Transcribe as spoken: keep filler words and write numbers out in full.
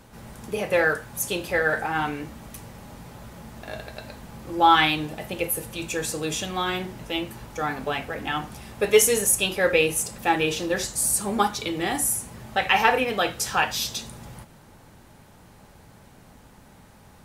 they have their skincare um, uh, line. I think it's the Future Solution line. I think drawing a blank right now. But this is a skincare based foundation. There's so much in this. Like I haven't even like touched